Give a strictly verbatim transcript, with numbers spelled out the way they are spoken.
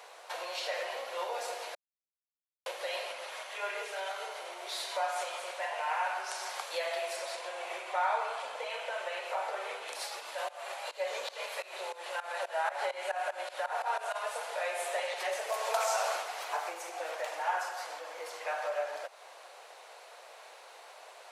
O Ministério mudou essa tempo, priorizando os pacientes internados e aqueles com síndrome gripal e que tenham também fator de risco. Então, o que a gente tem feito hoje, na verdade, é exatamente dar vazão a esse teste nessa população. Aqueles que estão internados com síndrome respiratória aguda